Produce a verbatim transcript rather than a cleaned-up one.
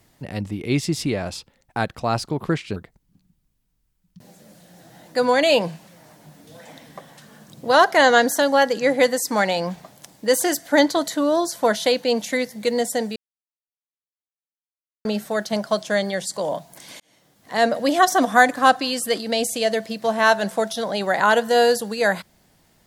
and the A C C S at Classical Christian. Good morning. Welcome. I'm so glad that you're here this morning. This is Parental Tools for Shaping Truth, Goodness, and Beauty four ten Culture in Your School. Um, we have some hard copies that you may see other people have. Unfortunately, we're out of those. We are